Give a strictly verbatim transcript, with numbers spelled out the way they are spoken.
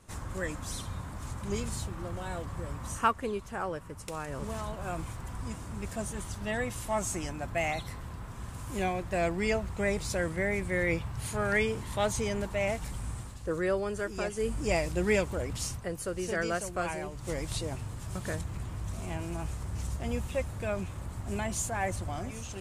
grapes, leaves from the wild grapes. How can you tell if it's wild? Well, um, if, because it's very fuzzy in the back. You know, the real grapes are very, very furry, fuzzy in the back. The real ones are fuzzy? Yeah, yeah, the real grapes. And so these so are these less are fuzzy? Wild grapes, yeah. Okay. And uh, and you pick um, a nice size one. Usually